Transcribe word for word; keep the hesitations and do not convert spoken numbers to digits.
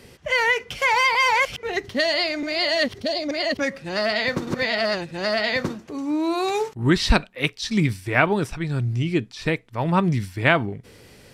Wish hat actually Werbung? Das habe ich noch nie gecheckt. Warum haben die Werbung?